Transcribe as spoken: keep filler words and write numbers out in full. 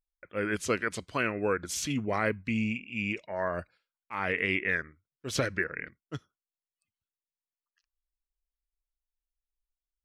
It's like it's a play on word. It's C Y B E R I A N for Siberian.